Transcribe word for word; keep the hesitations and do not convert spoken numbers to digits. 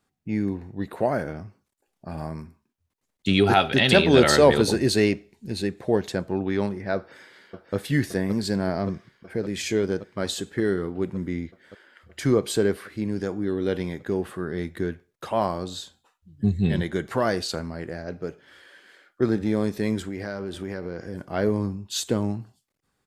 you require. Um, Do you have the, the any? The temple that itself is, is a is a poor temple. We only have a few things, and I'm fairly sure that my superior wouldn't be too upset if he knew that we were letting it go for a good cause mm-hmm. and a good price, I might add. But really, the only things we have is we have a, an iron stone